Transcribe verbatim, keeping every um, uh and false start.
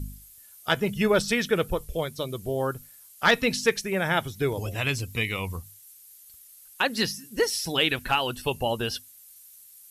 I think U S C is going to put points on the board. I think sixty and a half is doable. Boy, that is a big over. I'm just, this slate of college football this